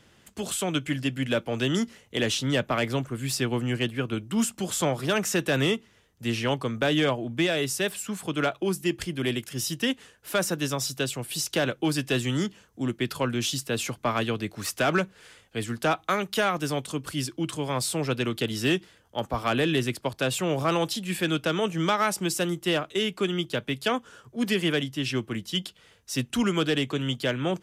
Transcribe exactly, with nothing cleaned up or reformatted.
pour cent depuis le début de la pandémie. Et la chimie a par exemple vu ses revenus réduire de douze pour cent rien que cette année. Des géants comme Bayer ou B A S F souffrent de la hausse des prix de l'électricité face à des incitations fiscales aux États-Unis où le pétrole de schiste assure par ailleurs des coûts stables. Résultat, un quart des entreprises outre-Rhin songent à délocaliser. En parallèle, les exportations ont ralenti du fait notamment du marasme sanitaire et économique à Pékin ou des rivalités géopolitiques. C'est tout le modèle économique allemand